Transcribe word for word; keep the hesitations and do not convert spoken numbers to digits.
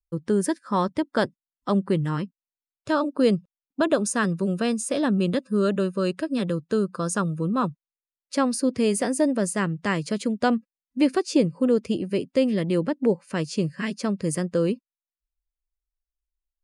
đầu tư rất khó tiếp cận, ông Quyền nói. Theo ông Quyền, bất động sản vùng ven sẽ là miền đất hứa đối với các nhà đầu tư có dòng vốn mỏng. Trong xu thế giãn dân và giảm tải cho trung tâm, việc phát triển khu đô thị vệ tinh là điều bắt buộc phải triển khai trong thời gian tới.